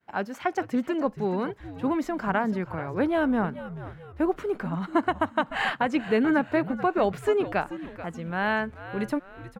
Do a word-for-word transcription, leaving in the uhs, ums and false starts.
아주 살짝 들뜬 것뿐 조금 있으면 가라앉을 거예요. 왜냐하면 배고프니까. 아직 내 눈앞에 국밥이 없으니까. 하지만 우리 청